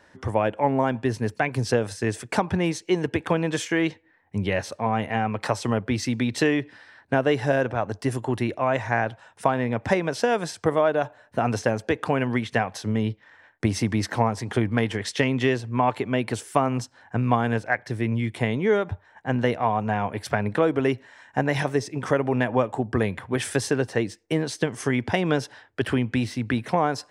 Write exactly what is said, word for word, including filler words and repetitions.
We provide online business banking services for companies in the Bitcoin industry. And yes, I am a customer of B C B too. Now, they heard about the difficulty I had finding a payment service provider that understands Bitcoin and reached out to me. B C B's clients include major exchanges, market makers, funds, and miners active in U K and Europe, and they are now expanding globally. And they have this incredible network called Blink, which facilitates instant free payments between B C B clients